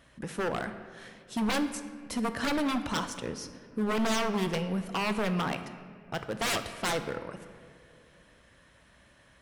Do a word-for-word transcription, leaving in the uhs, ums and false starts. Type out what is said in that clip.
before. He went to the coming impostors, who were now weaving with all their might, but without fiber or